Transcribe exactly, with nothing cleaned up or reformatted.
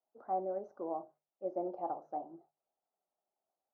Primary School is in Kettlesing.